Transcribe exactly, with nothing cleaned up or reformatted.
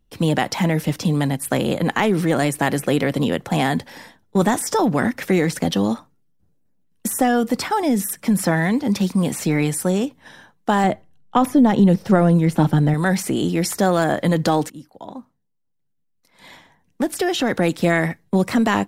me about ten or fifteen minutes late, and I realize that is later than you had planned. Will that still work for your schedule? So the tone is concerned and taking it seriously, but also not, you know, throwing yourself on their mercy. You're still a, an adult equal. Let's do a short break here. We'll come back